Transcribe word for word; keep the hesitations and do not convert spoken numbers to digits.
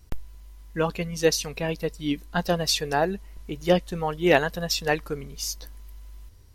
L'Organisation caritative internationale est directement liée à l'Internationale communiste.